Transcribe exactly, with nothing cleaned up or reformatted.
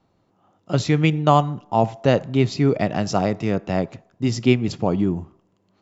assuming none of that gives you an anxiety attack this game is for you